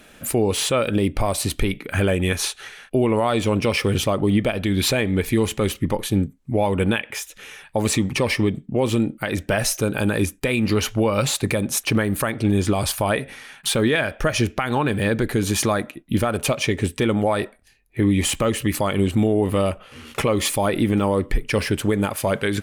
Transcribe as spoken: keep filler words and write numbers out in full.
for certainly past his peak, Helenius. All our eyes on Joshua. It's like, well, you better do the same if you're supposed to be boxing Wilder next. Obviously, Joshua wasn't at his best and, and at his dangerous worst against Jermaine Franklin in his last fight. So yeah, pressure's bang on him here because it's like you've had a touch here because Dillian Whyte, who you're supposed to be fighting, was more of a close fight, even though I would pick Joshua to win that fight. But it was